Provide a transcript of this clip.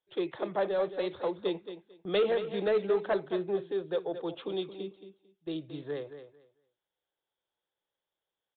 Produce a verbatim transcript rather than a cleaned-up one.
to a company outside Gauteng may have denied local businesses the opportunity they deserve.